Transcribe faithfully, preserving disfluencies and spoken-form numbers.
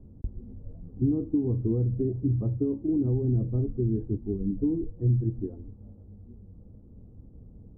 No tuvo suerte y pasó una buena parte de su juventud en prisión.